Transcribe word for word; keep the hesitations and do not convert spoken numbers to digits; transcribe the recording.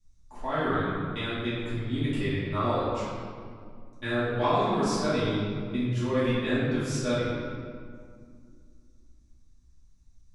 acquiring and in communicating knowledge. And while you are studying, enjoy the end of study.